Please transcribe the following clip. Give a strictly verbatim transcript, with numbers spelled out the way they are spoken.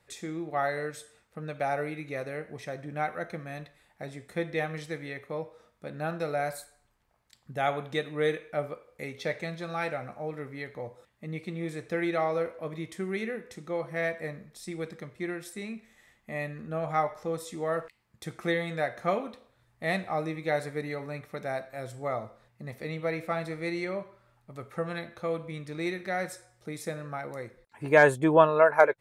two wires from the battery together, which I do not recommend, as you could damage the vehicle, but nonetheless, that would get rid of a check engine light on an older vehicle. And you can use a thirty dollar O B D two reader to go ahead and see what the computer is seeing and know how close you are to clearing that code. And I'll leave you guys a video link for that as well. And if anybody finds a video of a permanent code being deleted, guys, please send it my way. If you guys do want to learn how to